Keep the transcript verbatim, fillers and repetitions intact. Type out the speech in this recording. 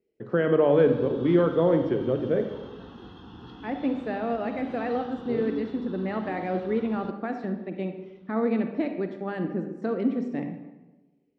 to cram it all in, but we are going to, don't you think? I think so. Like I said, I love this new addition to the mailbag. I was reading all the questions thinking, how are we going to pick which one? Because it's so interesting.